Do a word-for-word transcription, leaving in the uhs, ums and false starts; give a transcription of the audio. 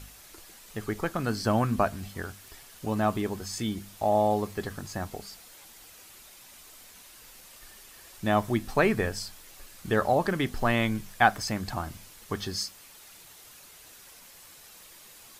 If we click on the zone button here, we'll now be able to see all of the different samples. Now if we play this, they're all going to be playing at the same time, which is